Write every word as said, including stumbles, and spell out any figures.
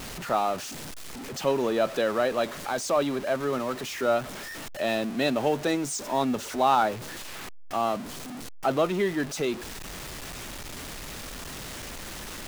improv totally up there, right? Like, I saw you with Everyone Orchestra, and man, the whole thing's on the fly. Um, I'd love to hear your take.